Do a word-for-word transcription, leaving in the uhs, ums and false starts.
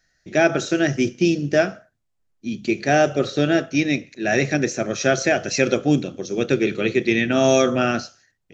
que cada persona es distinta y que cada persona tiene, la dejan desarrollarse hasta ciertos puntos. Por supuesto que el colegio tiene normas,